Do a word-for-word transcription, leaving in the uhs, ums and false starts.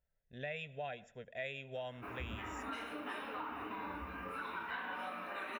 Lay white with A one, please.